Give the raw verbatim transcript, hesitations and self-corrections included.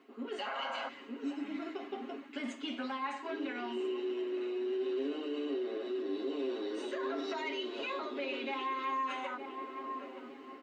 Who was that? Let's get the last one, girls. Somebody help me now.